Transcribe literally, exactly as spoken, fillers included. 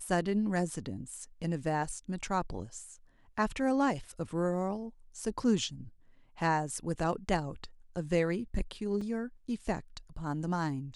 sudden residence in a vast metropolis, after a life of rural seclusion, has, without doubt, a very peculiar effect upon the mind.